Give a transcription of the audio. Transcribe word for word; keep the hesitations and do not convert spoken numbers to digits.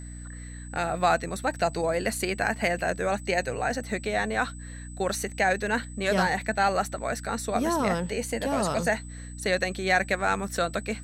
ää, vaatimus vaikka tatuoille siitä, että heillä täytyy olla tietynlaiset hygieniakurssit käytynä, niin jotain Joo. ehkä tällaista voisi myös Suomessa Joo. miettiä siitä, että olisiko se, se jotenkin järkevää, mutta se on toki